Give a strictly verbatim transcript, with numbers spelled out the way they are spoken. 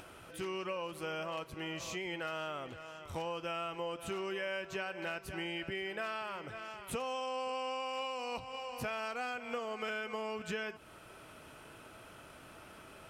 تو روضه هات میشینم، خودم و توی جنت میبینم. تو ترنم موج